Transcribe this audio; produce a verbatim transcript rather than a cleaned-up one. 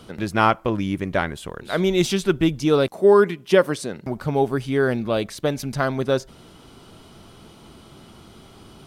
does not believe in dinosaurs. I mean, it's just a big deal. Like, Cord Jefferson would come over here and, like, spend some time with us.